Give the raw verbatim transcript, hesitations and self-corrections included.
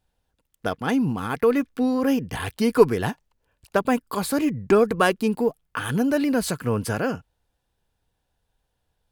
तपाईँ माटोले पुरै ढाकिएको बेला तपाईँ कसरी डर्ट बाइकिङको आनन्द लिन सक्नुहुन्छ र?